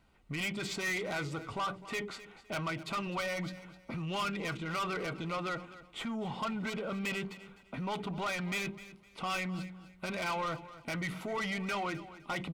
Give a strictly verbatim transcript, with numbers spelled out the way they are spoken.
Meaning to say, as the clock ticks and my tongue wags, one after another after another, two hundred a minute, multiply a minute times an hour, and before you know it, I can